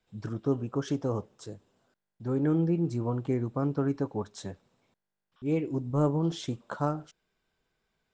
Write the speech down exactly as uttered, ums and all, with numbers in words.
দ্রুত বিকশিত হচ্ছে, দৈনন্দিন জীবনকে রূপান্তরিত করছে। এর উদ্ভাবন শিক্ষা